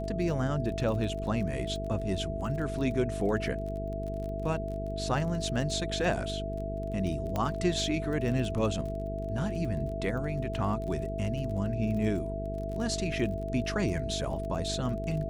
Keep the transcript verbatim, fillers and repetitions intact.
to be allowed to tell his playmates of his wonderfully good fortune. But silence meant success, and he locked his secret in his bosom, not even daring to talk with anyone he knew, lest he should betray himself by some